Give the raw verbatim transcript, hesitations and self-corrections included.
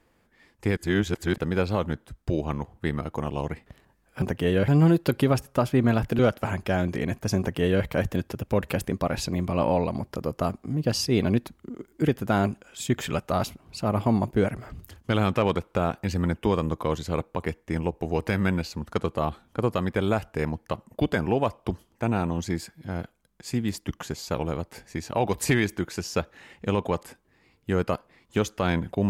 Tiedätkö syyttä, mitä sä oot nyt puuhannut viime aikoina, Lauri? Sen takia ei ole. No nyt on kivasti taas viimein lähtenyt työt vähän käyntiin, että sen takia ei ole ehkä ehtinyt tätä podcastin parissa niin paljon olla, mutta tota, mikäs siinä? Nyt yritetään syksyllä taas saada homma pyörimään. Meillähän on tavoite tämä ensimmäinen tuotantokausi saada pakettiin loppuvuoteen mennessä, mutta katsotaan, katsotaan miten lähtee, mutta kuten luvattu, tänään on siis äh, sivistyksessä olevat, siis aukot sivistyksessä elokuvat, joita jostain kumman